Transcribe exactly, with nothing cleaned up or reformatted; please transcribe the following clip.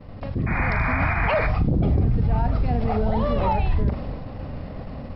The dog's got to be willing to work for